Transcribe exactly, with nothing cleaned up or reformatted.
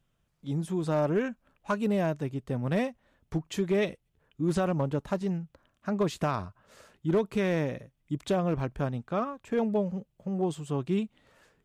인수사를 확인해야 되기 때문에 북측의 의사를 먼저 타진한 것이다. 이렇게 입장을 발표하니까 최영봉 홍보수석이